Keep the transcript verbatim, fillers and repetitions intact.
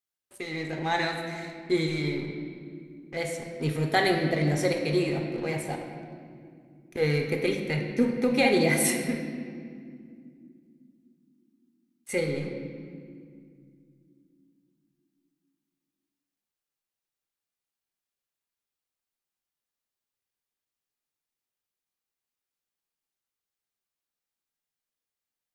Sí, mis hermanos. Y eso, disfrutar entre los seres queridos, ¿qué voy a hacer? Qué, qué triste. ¿Tú, tú qué harías? Sí,